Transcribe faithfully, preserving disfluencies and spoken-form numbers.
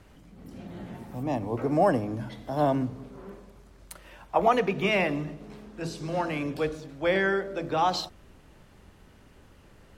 Amen. Well, good morning. Um, I want to begin this morning with where the gospel